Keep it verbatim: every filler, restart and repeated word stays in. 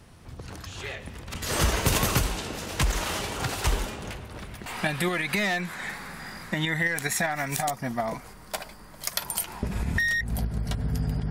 Now do it again, and you'll hear the sound I'm talking about.